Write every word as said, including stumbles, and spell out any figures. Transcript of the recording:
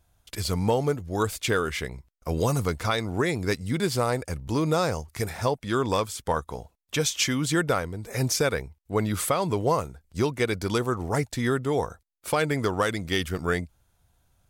is a moment worth cherishing. A one-of-a-kind ring that you design at Blue Nile can help your love sparkle. Just choose your diamond and setting. When you've found the one, you'll get it delivered right to your door. Finding the right engagement ring